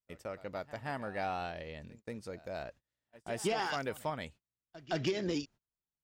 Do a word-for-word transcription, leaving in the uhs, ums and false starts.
They talk about the Hammer Guy and things like that. I still yeah. find it funny. Again, they